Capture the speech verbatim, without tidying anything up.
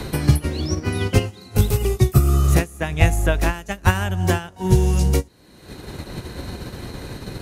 세상에서 가장 아름다운